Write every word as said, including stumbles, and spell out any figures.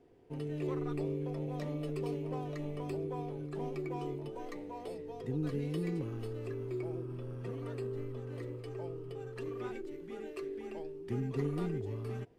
Ding ding